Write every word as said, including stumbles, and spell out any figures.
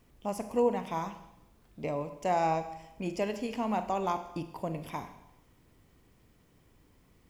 รอสักครู่นะคะเดี๋ยวจะมีเจ้าหน้าที่เข้ามาต้อนรับอีกคนหนึ่งค่ะ